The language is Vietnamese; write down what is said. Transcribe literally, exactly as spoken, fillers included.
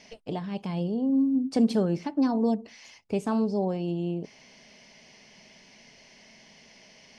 là hai cái chân trời khác nhau luôn. Thế xong rồi